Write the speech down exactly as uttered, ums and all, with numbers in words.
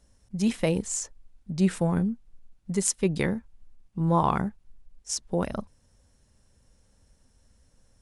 deface, deform, disfigure, mar, spoil.